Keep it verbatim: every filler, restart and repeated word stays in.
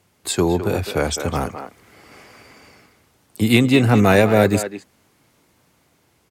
Tåbe af første rang. I Indien har Mayavadis